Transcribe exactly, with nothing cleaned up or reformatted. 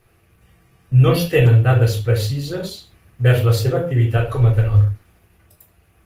No es tenen dades precises vers la seva activitat com a tenor.